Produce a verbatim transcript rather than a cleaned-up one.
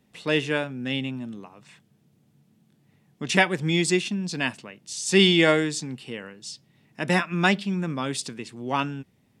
pleasure, meaning and love. We'll chat with musicians and athletes, C E Os and carers about making the most of this one